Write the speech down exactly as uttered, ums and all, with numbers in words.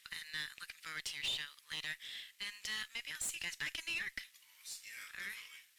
and uh, looking forward to your show later. And uh, maybe I'll see you guys back in New York. Yeah, all definitely. Right.